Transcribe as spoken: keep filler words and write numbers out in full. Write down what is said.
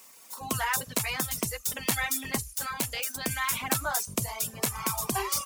Cool out with the family, sipping, reminiscing on days when I had a Mustang and I was